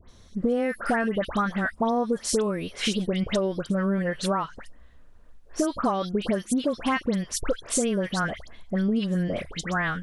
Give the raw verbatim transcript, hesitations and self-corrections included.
There crowded upon her all the stories she had been told of Marooner's Rock, so called because evil captains put sailors on it and leave them there to drown.